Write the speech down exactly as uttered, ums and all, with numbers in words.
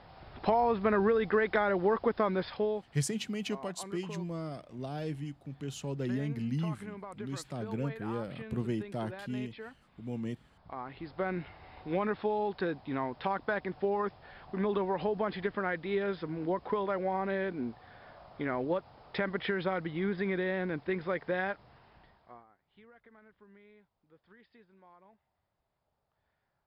Paul has been a really great guy to work with on this whole. Recentemente eu participei de uma live com o pessoal da Young Live no Instagram. Queria aproveitar aqui o momento. Uh, he's been wonderful to, you know, talk back and forth. We milled over a whole bunch of different ideas of what quilt I wanted and, you know, what temperatures I'd be using it in and things like that. Uh, he recommended for me the three season model.